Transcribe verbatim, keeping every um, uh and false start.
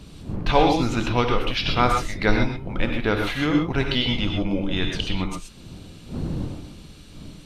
Tausende sind heute auf die Straße gegangen, um entweder für oder gegen die Homo-Ehe zu demonstrieren.